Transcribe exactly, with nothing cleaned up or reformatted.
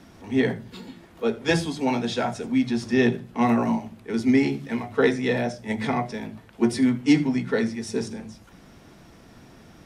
from here. But this was one of the shots that we just did on our own. It was me and my crazy ass in Compton with two equally crazy assistants.